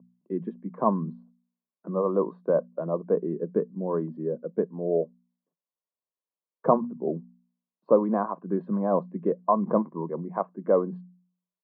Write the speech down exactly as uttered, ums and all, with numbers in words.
it just becomes another little step, another bit, a bit more easier, a bit more comfortable. So we now have to do something else to get uncomfortable again. We have to go and